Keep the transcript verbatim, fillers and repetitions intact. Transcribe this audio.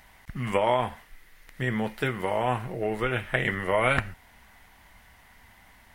Va. Vi måtte va over heimvaet.